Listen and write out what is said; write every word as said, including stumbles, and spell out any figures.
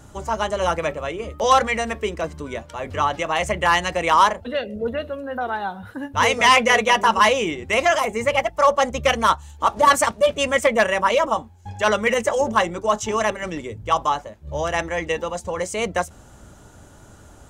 कौन सा गांजा लगा के बैठे भाई ये? और मिनट में पिंक का तू गया भाई, डरा दिया भाई। ऐसे डराया ना कर यार मुझे, मुझे तुमने डराया भाई। मैं डर गया था भाई। देख रहे हो गाइस, इसे कहते हैं प्रोपंती करना। अपने आप से अपने टीममेट से डर रहे भाई अब हम। चलो मिडिल से, ओ भाई मेरे को अच्छी और एमराल्ड मिल गई, क्या बात है। और एमराल्ड दे दो बस थोड़े से, दस